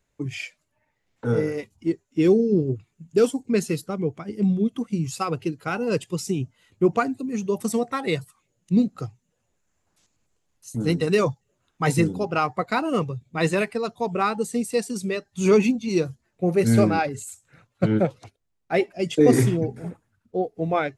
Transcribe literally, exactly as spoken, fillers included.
É, eu, desde que eu comecei a estudar, meu pai é muito rígido, sabe? Aquele cara, tipo assim, meu pai nunca me ajudou a fazer uma tarefa. Nunca. Você Sim. entendeu? Mas ele Sim. cobrava pra caramba. Mas era aquela cobrada sem ser esses métodos de hoje em dia, convencionais. Hum. Hum. aí, aí, tipo Sim. assim, o, o, o Marco,